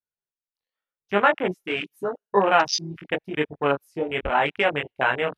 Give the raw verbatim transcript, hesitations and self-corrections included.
Jamaica Estates ora ha significative popolazioni ebraiche, americane e